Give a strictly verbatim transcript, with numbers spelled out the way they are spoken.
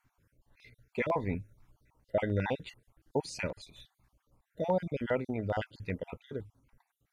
Kelvin, Fahrenheit ou Celsius? Qual é a melhor unidade de temperatura?